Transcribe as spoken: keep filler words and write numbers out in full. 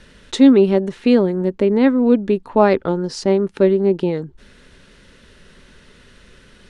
Toomey had the feeling that they never would be quite on the same footing again.